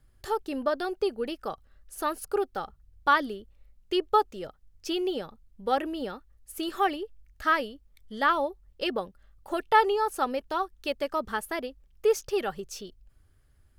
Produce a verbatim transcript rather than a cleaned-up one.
ବୌଦ୍ଧ କିମ୍ବଦନ୍ତୀଗୁଡ଼ିକ ସଂସ୍କୃତ, ପାଲି, ତିବ୍ବତୀୟ, ଚୀନୀୟ, ବର୍ମୀୟ, ସିଂହଳୀ, ଥାଇ, ଲାଓ ଏବଂ ଖୋଟାନୀୟ ସମେତ କେତେକ ଭାଷାରେ ତିଷ୍ଠି ରହିଛି ।